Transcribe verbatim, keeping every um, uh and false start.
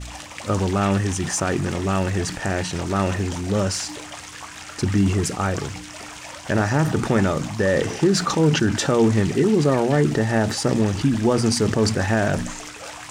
of allowing his excitement, allowing his passion, allowing his lust to be his idol. And I have to point out that his culture told him it was all right to have someone he wasn't supposed to have